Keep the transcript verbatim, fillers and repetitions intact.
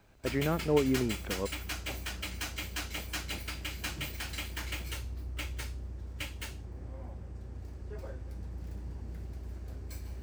I do not know what you mean, Philip.